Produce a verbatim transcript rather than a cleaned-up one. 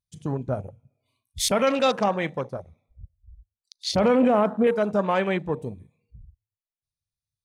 ఉంటారు. సడన్గా కామ్ అయిపోతారు. సడన్గా ఆత్మీయత అంతా మాయమైపోతుంది.